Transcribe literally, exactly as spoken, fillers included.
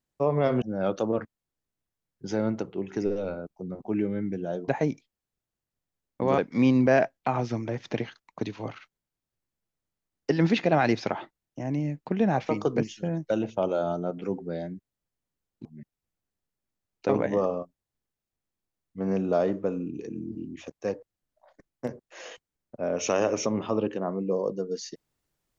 هو ما- مش يعتبر زي ما انت بتقول كده، كنا كل يومين بنلعبه. ده حقيقي. هو مين بقى أعظم لاعب في تاريخ كوت ديفوار؟ اللي مفيش كلام عليه بصراحة، يعني كلنا عارفين اعتقد مش بس. هنختلف على على دروجبا يعني. هو يعني دروجبا من اللعيبه ال- الفتاك. آه، صحيح اصلا من حضرتك كان عامل له عقده، بس